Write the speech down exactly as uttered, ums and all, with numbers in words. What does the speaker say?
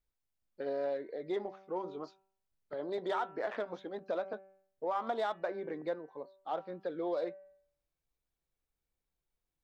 جيم اوف ثرونز مثلا، فاهمني؟ بيعبي اخر موسمين ثلاثه هو عمال يعبي اي برنجان وخلاص، عارف انت اللي هو ايه.